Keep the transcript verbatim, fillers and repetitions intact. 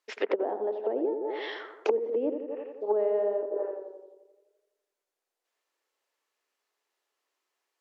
بتبقى اغلى شويه، وسرير و